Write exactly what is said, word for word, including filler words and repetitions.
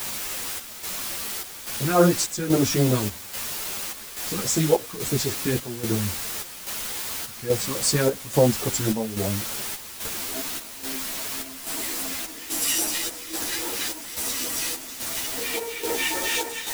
And now I need to turn the machine on. So let's see what cutters this is capable of doing. Okay, so let's see how it performs cutting a ball line.